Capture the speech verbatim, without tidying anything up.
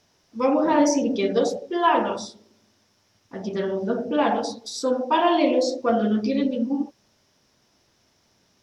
Vamos a decir que dos planos, aquí tenemos dos planos, son paralelos cuando no tienen ningún